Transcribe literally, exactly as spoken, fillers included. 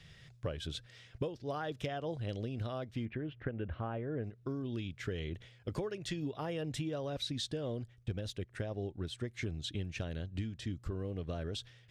prices. Both live cattle and lean hog futures trended higher in early trade. According to I N T L F C Stone, domestic travel restrictions in China due to coronavirus